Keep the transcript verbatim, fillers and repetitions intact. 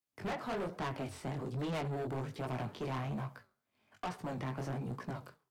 Meghallották egyszer, hogy milyen hóbortja van a királynak. Azt mondták az anyjuknak: